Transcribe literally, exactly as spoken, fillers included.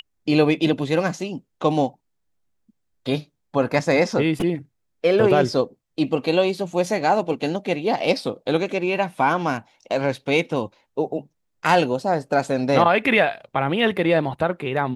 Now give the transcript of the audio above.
Y lo, vi- y lo pusieron así, como, ¿qué? ¿Por qué hace eso? Sí, sí, Él lo total. hizo, y porque él lo hizo fue cegado, porque él no quería eso. Él lo que quería era fama, el respeto, u- u- algo, ¿sabes? No, Trascender. él quería, para mí él quería demostrar que era